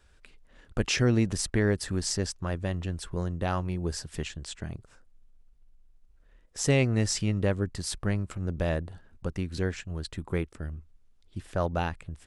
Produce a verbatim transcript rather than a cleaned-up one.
But surely the spirits who assist my vengeance will endow me with sufficient strength." Saying this, he endeavored to spring from the bed, but the exertion was too great for him. He fell back and